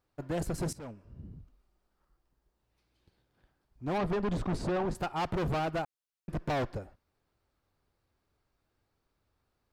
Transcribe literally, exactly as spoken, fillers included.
desta sessão. Não havendo discussão, está aprovada a pauta.